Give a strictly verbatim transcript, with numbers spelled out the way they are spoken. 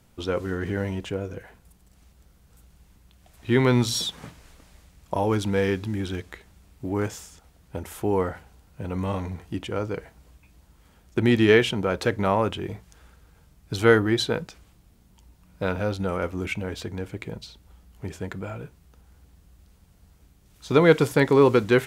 was that we were hearing each other. Humans always made music with and for and among each other. The mediation by technology is very recent and has no evolutionary significance when you think about it. So then we have to think a little bit differently.